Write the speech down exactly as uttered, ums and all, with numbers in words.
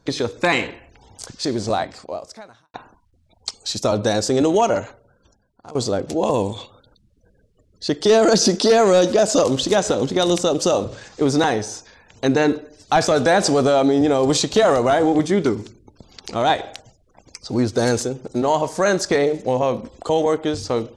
It's your thing. She was like, well, it's kind of hot. She started dancing in the water. I was like, whoa. Shakira, Shakira, you got something. She got something. She got a little something, something. It was nice. And then I started dancing with her. I mean, you know, with Shakira, right? What would you do? All right. So we was dancing. And all her friends came, all her co-workers, her